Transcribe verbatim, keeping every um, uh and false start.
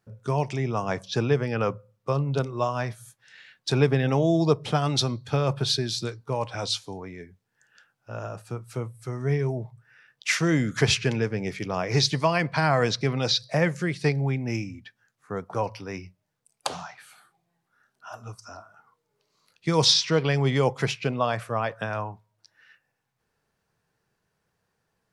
godly life, to living an abundant life, to living in all the plans and purposes that God has for you, uh, for, for, for real, true Christian living, if you like. His divine power has given us everything we need for a godly life. I love that. If you're struggling with your Christian life right now,